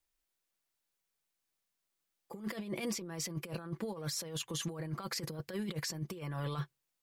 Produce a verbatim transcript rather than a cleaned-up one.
Kun kävin ensimmäisen kerran Puolassa joskus vuoden kaksituhattayhdeksän tienoilla,